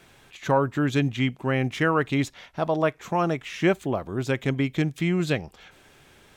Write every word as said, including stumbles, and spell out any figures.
Chargers and Jeep Grand Cherokees have electronic shift levers that can be confusing.